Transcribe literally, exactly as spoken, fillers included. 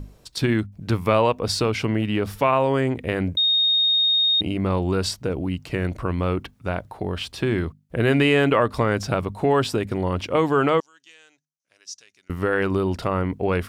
to develop a social media following and email list that we can promote that course to. And in the end, our clients have a course they can launch over and over again, and it's taken very little time away from